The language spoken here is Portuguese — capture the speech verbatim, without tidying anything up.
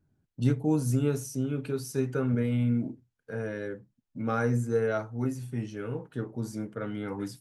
De cozinha, assim, o que eu sei também é, mais é arroz e feijão, porque eu cozinho para mim arroz